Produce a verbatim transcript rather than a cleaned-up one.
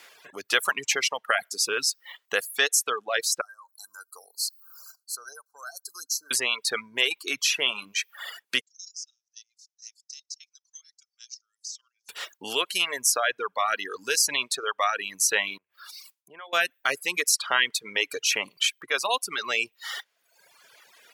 with different nutritional practices that fits their lifestyle and their goals. So they are proactively choosing to make a change because they've, they've taken the proactive measure of sort of looking inside their body or listening to their body and saying, you know what, I think it's time to make a change. Because ultimately,